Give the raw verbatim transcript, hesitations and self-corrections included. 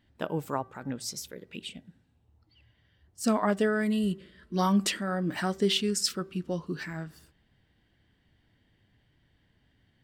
the overall prognosis for the patient. So are there any long-term health issues for people who have